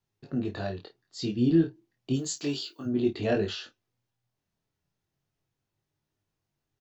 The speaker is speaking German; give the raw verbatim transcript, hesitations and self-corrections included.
geteilt: zivil, dienstlich und militärisch.